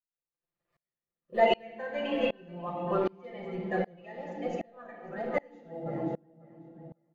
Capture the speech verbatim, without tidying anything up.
La libertad de iniciativa bajo condiciones dictatoriales es tema recurrente de su obra.